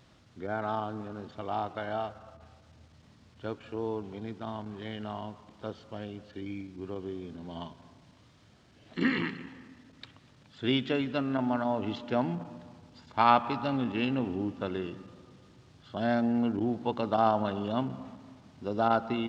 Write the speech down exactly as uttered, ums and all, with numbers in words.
ज्ञानांजन शलाकया चक्षुर्मिलितं येन तस्मै श्री गुरवे नमः। श्री चैतन्य मनोभीष्टं स्थापितं येन भूतले स्वयं रूपकदा मह्यं ददाति